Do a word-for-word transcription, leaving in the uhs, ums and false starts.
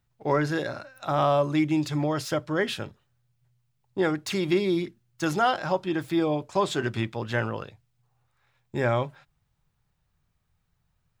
Or is it uh, leading to more separation? You know, T V does not help you to feel closer to people generally, you know.